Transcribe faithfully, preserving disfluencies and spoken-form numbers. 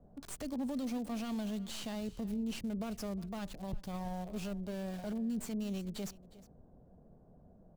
Z tego powodu, że uważamy, że dzisiaj powinniśmy bardzo dbać o to, żeby rolnicy mieli gdzie